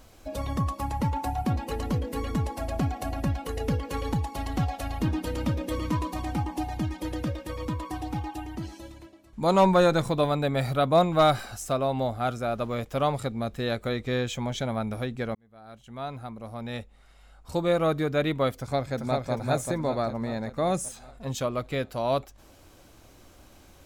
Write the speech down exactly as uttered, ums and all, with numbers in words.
با نام و یاد خداوند مهربان و سلام و عرض ادب و احترام خدمت یکایی که شما شنونده های گرامی و ارجمند همراهان خوب رادیو دری با افتخار خدمتتان هستیم با برنامه انعکاس. انشالله که اطاعت